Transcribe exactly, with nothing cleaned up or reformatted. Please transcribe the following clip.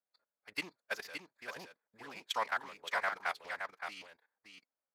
I didn't, as I said, didn't feel any really strong acrimony like I have in the past when I have in the past when the